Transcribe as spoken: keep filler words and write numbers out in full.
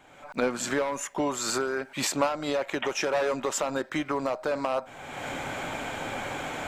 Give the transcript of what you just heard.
w związku z pismami, jakie docierają do sanepidu na temat